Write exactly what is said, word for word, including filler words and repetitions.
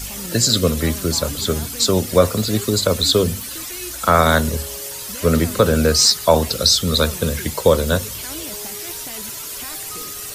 this is going to be the first episode. So welcome to the first episode, and I'm going to be putting this out as soon as I finish recording it.